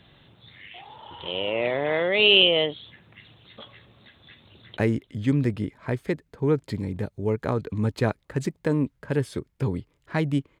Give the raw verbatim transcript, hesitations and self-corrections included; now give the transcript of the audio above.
There he is. ꯑꯩ ꯌꯨꯝꯗꯒꯤ ꯍꯥꯏꯐꯦꯠ ꯊꯣꯛꯂꯛꯇ꯭ꯔꯤꯉꯩꯗ ꯋꯔꯛꯑꯥꯎꯠ ꯃꯆꯥ ꯈꯖꯤꯛꯇꯪ ꯈꯔꯁꯨ ꯇꯧꯏ, ꯍꯥꯏꯗꯤ